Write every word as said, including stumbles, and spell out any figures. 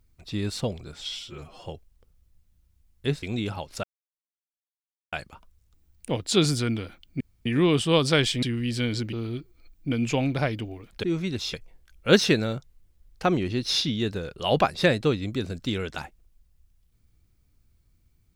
接送的时候，哎，行李好载吧？哦，这是真的。你, 你如果说要载行 S U V， 真的是比呃能装太多了。对 S U V 的小，而且呢，他们有些企业的老板现在都已经变成第二代。